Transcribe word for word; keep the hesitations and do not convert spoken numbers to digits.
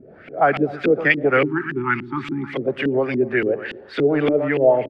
I just still can't get over it, and I'm so thankful that you're willing to do it. So we love you all.